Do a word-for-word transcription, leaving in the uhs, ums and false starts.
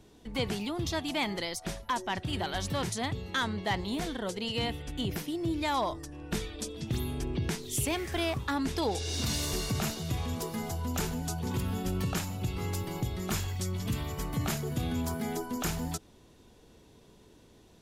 De dilluns a divendres, a partir de les dotze, amb Daniel Rodríguez i Fini Lleó. Sempre amb tu.